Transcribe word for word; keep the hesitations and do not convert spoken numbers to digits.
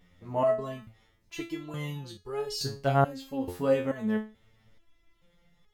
marbling chicken wings, breasts, and thighs full of flavor, and they're